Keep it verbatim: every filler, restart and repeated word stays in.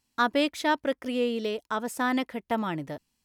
അപേക്ഷാ പ്രക്രിയയിലെ അവസാന ഘട്ടമാണിത്.